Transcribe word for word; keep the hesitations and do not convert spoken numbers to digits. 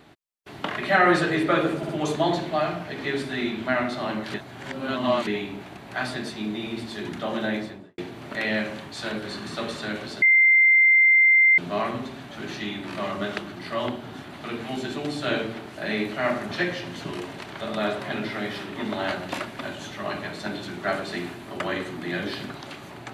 The carrier is, is both a force multiplier. It gives the maritime the assets he needs to dominate in the air, surface and subsurface environment to achieve environmental control. But of course it's also a power projection tool that allows penetration inland uh, to strike at centres of gravity away from the ocean.